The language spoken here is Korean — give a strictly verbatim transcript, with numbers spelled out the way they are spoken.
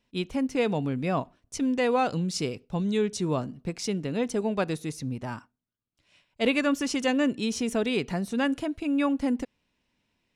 이 텐트에 머물며 침대와 음식, 법률 지원, 백신 등을 제공받을 수 있습니다. 에릭 애덤스 시장은 이 시설이 단순한 캠핑용 텐트